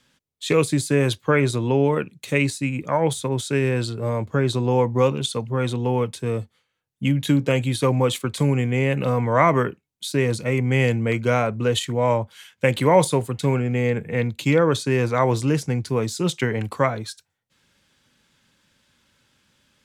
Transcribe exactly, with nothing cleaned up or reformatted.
Chelsea says, praise the Lord. Casey also says, um, praise the Lord, brothers. So praise the Lord to you too. Thank you so much for tuning in. Um, Robert says, amen. May God bless you all. Thank you also for tuning in. And Kiara says, I was listening to a sister in Christ.